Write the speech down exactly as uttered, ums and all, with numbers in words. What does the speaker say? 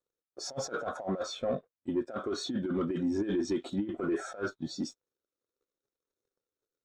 Sans cette information, il est impossible de modéliser les équilibres des phases du système.